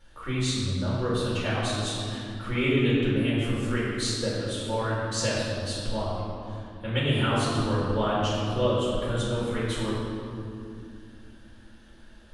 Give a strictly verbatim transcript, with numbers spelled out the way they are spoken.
Increasing the number of such houses created a demand for freaks that was far in excess of the supply, and many houses were obliged to close because no freaks were